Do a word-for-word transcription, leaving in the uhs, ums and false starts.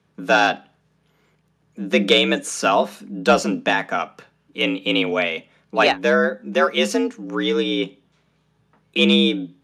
that the game itself doesn't back up in any way. Like, yeah. there there isn't really any